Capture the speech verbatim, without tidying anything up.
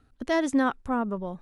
but that is not probable.